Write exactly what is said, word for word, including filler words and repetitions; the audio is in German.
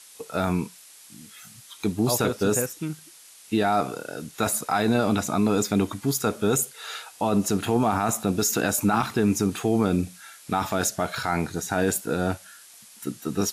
ähm, geboostert bist. Zu testen? Ja, das eine und das andere ist, wenn du geboostert bist und Symptome hast, dann bist du erst nach den Symptomen nachweisbar krank. Das heißt, äh, das